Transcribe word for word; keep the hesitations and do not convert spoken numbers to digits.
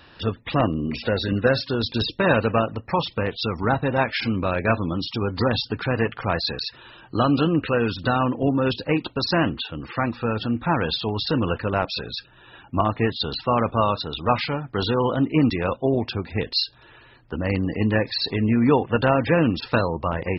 have plunged as investors despaired about the prospects of rapid action by governments to address the credit crisis. London closed down almost eight percent, and Frankfurt and Paris saw similar collapses. Markets as far apart as Russia, Brazil and India all took hits. The main index in New York, the Dow Jones, fell by eight